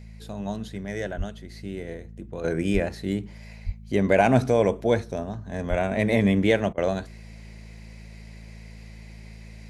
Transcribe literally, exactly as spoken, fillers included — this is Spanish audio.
Son once y media de la noche y sí, es tipo de día, así. Y en verano es todo lo opuesto, ¿no? En verano, en, en invierno, perdón,